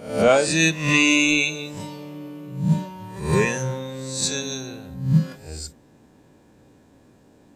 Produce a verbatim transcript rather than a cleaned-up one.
as it means winter